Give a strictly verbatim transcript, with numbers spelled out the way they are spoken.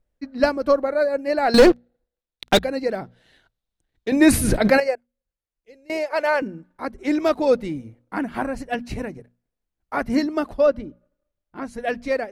lama torbarra dhannee ilaalle akkana jedha. Innis akkana jedha. Inni anaan ati ilma kooti an har'a si dhalcheera jedha. Ati ilma kooti an si dhalcheera.